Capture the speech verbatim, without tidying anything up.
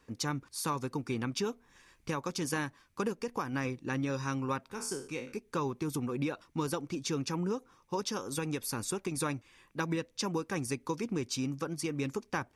phần trăm so với cùng kỳ năm trước. Theo các chuyên gia, có được kết quả này là nhờ hàng loạt các sự kiện kích cầu tiêu dùng nội địa, mở rộng thị trường trong nước, hỗ trợ doanh nghiệp sản xuất kinh doanh. Đặc biệt, trong bối cảnh dịch covid mười chín vẫn diễn biến phức tạp,